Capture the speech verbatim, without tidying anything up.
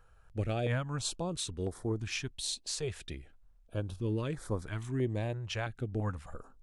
But I am responsible for the ship's safety, and the life of every man jack aboard of her.